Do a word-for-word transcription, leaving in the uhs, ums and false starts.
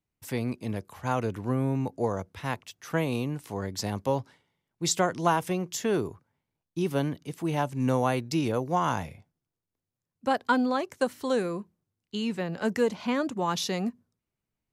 In a crowded room or a packed train, for example, we start laughing too, even if we have no idea why. But unlike the flu, even a good hand washing